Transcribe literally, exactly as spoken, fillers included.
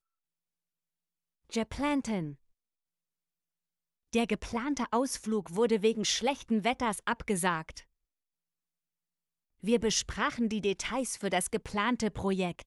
Geplanten. Der geplante Ausflug wurde wegen schlechten Wetters abgesagt. Wir besprachen die Details für das geplante Projekt.